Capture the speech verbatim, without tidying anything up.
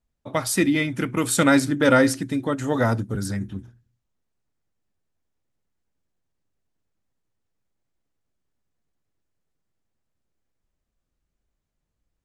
a parceria entre profissionais liberais que tem com o advogado, por exemplo.